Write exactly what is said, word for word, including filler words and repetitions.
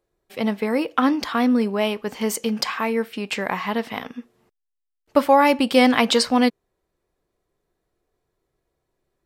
in a very untimely way with his entire future ahead of him. Before I begin, I just wanted